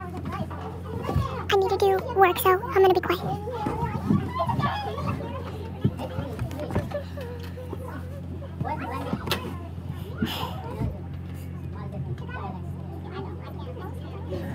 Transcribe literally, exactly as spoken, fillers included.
I need to do work, so I'm gonna be quiet.